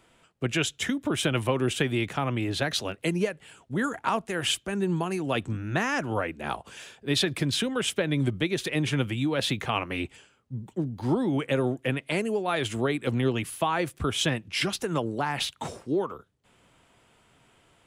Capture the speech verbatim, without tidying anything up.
But just two percent of voters say the economy is excellent. And yet we're out there spending money like mad right now. They said consumer spending, the biggest engine of the U S economy, grew at a, an annualized rate of nearly five percent just in the last quarter.